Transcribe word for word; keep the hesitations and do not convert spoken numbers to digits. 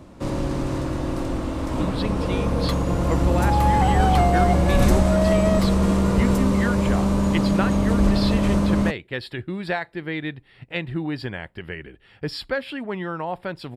Losing teams over the last few years are very mediocre teams. You do your job. It's not your decision to make as to who's activated and who isn't activated, especially when you're an offensive